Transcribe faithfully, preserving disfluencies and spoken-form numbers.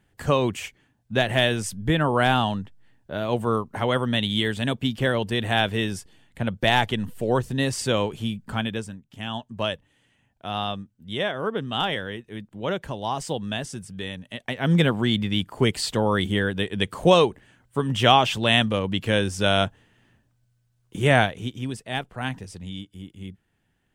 coach that has been around uh, over however many years. I know Pete Carroll did have his kind of back and forthness, so he kind of doesn't count. But, um, yeah, Urban Meyer, it, it, what a colossal mess it's been. I, I'm going to read the quick story here, the, the quote from Josh Lambo, because, uh, yeah, he, he was at practice, and he, he, he